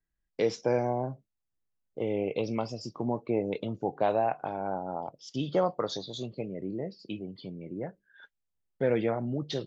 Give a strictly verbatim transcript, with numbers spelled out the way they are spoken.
Esta eh, es más así como que enfocada a, sí lleva procesos ingenieriles y de ingeniería, pero lleva muchas